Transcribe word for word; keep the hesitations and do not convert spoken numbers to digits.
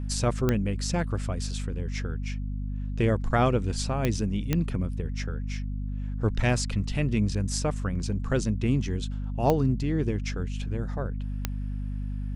suffer and make sacrifices for their church. They are proud of the size and the income of their church. Her past contendings and sufferings and present dangers all endear their church to their heart.